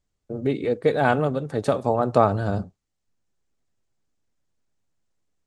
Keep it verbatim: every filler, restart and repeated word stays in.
Bị kết án mà vẫn phải chọn phòng an toàn hả?